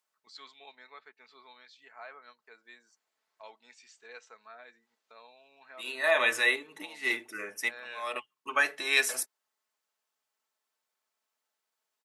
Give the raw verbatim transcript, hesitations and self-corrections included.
os seus momentos, vai ter os seus momentos de raiva mesmo, porque às vezes alguém se estressa mais, então realmente... Sim, é, mas aí não tem jeito, né? Sempre é... uma hora vai ter essas...